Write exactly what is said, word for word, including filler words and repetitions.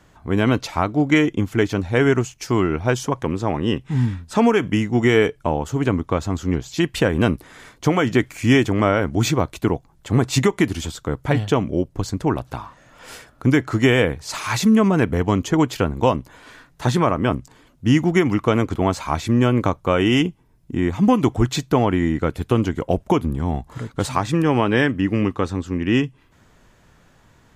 왜냐하면 자국의 인플레이션 해외로 수출할 수밖에 없는 상황이 음. 삼월에 미국의 어, 소비자 물가 상승률 씨피아이는 정말 이제 귀에 정말 못이 박히도록 정말 지겹게 들으셨을 거예요. 팔 점 오 퍼센트 올랐다. 근데 그게 사십 년 만에 매번 최고치라는 건 다시 말하면 미국의 물가는 그동안 사십 년 가까이 한 번도 골칫덩어리가 됐던 적이 없거든요. 그러니까 사십 년 만에 미국 물가 상승률이